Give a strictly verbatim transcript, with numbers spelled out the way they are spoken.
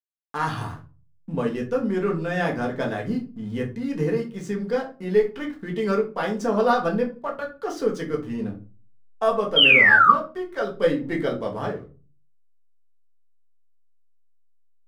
आहा! मैले त मेरो नयाँ घरका लागि यति धेरै किसिमका इलेक्ट्रिक फिटिङहरू पाइन्छ होला भन्ने पटक्क सोचेको थिइनँ। अब त मेरो हातमा विकल्पै विकल्प भयो।